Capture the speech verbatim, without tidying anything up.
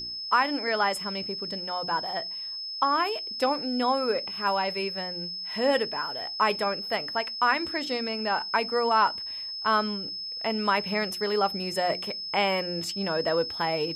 I didn't realise how many people didn't know about it. I don't know how I've even heard about it, I don't think. Like, I'm presuming that I grew up um, and my parents really loved music and, you know, they would play